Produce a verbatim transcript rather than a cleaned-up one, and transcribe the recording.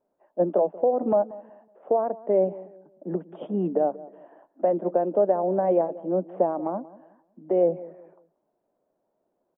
într-o formă foarte lucidă, pentru că întotdeauna i-a ținut seama de